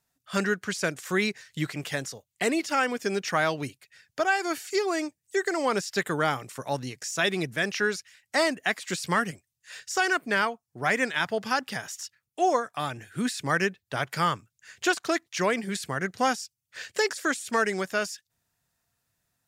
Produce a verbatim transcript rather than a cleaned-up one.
hundred percent free. You can cancel anytime within the trial week. But I have a feeling you're going to want to stick around for all the exciting adventures and extra smarting. Sign up now, right in Apple Podcasts, or on who smarted dot com. Just click Join Who Smarted Plus. Thanks for smarting with us.